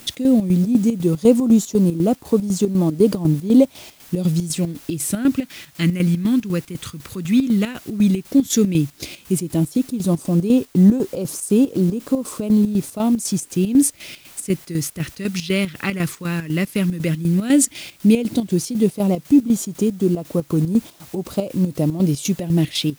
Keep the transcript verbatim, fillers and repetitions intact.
ont eu l'idée de révolutionner l'approvisionnement des grandes villes. Leur vision est simple, un aliment doit être produit là où il est consommé. Et c'est ainsi qu'ils ont fondé l'E F C, l'Eco-Friendly Farm Systems. Cette start-up gère à la fois la ferme berlinoise, mais elle tente aussi de faire la publicité de l'aquaponie auprès notamment des supermarchés.